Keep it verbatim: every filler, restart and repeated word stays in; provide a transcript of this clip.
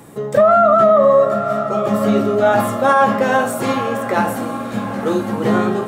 Como se duas facas se ciscassem, procurando